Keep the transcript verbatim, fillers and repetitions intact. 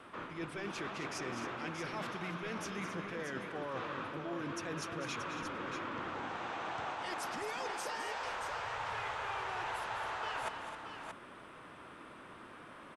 the adventure kicks in, and you have to be mentally prepared for a more intense pressure. It's Piątek!